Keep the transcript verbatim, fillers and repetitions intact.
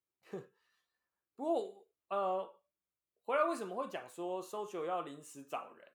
不过呃，回来为什么会讲说 social 要临时找人？